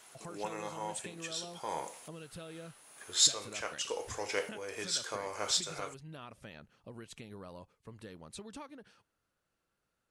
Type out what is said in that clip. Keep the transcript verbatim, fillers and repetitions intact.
one and a half inches apart. I'm going to tell you. Because some chap's got a project where his car has to have... Because I was not a fan of Rich Gangarello from day one. So we're talking...